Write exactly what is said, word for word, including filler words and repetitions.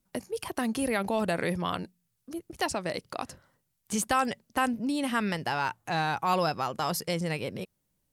että mikä tämän kirjan kohderyhmä on? Mitä sä veikkaat? Siis tää on, tää on niin hämmentävä ö, aluevaltaus ensinnäkin. Niin